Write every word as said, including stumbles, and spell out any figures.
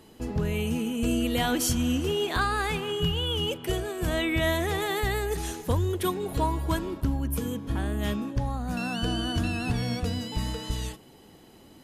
为了喜爱一个人，风中黄昏独自盼望。